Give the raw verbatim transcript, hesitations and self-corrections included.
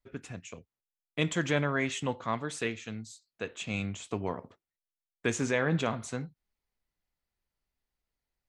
potential. Intergenerational conversations that change the world. This is Aaron Johnson.